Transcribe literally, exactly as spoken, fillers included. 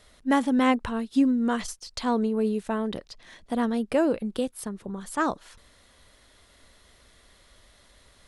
Mother Magpie, you must tell me where you found it, that I may go and get some for myself."